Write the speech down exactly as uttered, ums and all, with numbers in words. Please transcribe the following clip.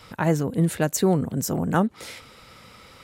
Also Inflation und so, ne?